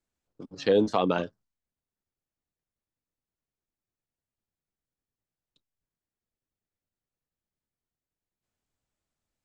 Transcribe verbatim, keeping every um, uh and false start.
مش هينفع معاه.